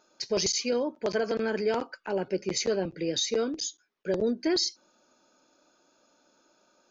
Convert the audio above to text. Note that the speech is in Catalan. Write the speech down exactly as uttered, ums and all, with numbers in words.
L'exposició podrà donar lloc a la petició d'ampliacions, preguntes i consultes.